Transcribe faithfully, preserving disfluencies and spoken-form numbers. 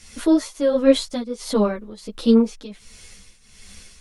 The full silver-studded sword was the king's gift.